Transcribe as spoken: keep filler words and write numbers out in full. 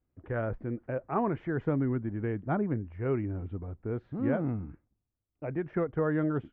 cast, and I want to share something with you today. Not even Jody knows about this mm. yet. I did show it to our younger